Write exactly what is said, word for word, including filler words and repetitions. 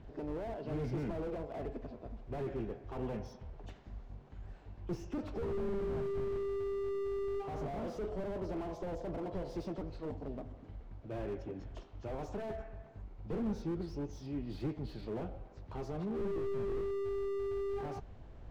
экономия және сейсмологиялық әрекет жасатады. Бәрекелді, қабылдаймыз. Үстірт қоры Үстірт қоры бізде Маңғыстау облысында бір мың тоғыз жүз сексен төртінші жылы құрылды. Бәрекелді. Жалғастырайық. бір мың сегіз жүз отыз жетінші жылы қазанның